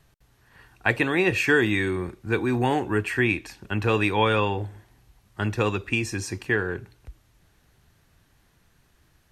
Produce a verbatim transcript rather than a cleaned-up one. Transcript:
I can reassure you that we won't retreat until the oil, until the peace is secured.